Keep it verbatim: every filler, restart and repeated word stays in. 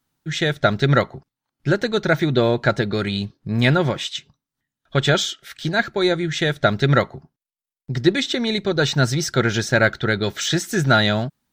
się w tamtym roku. Dlatego trafił do kategorii nienowości. Chociaż w kinach pojawił się w tamtym roku. Gdybyście mieli podać nazwisko reżysera, którego wszyscy znają,